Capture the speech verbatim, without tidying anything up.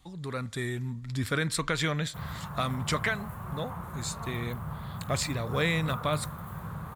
durante diferentes ocasiones a Michoacán, ¿no? Este, a Sirahuén, a Paz,